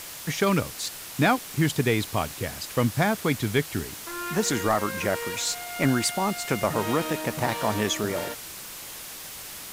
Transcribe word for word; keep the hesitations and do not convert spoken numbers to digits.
Show notes. Now, here's today's podcast from Pathway to Victory. This is Robert Jeffress in response to the horrific attack on Israel.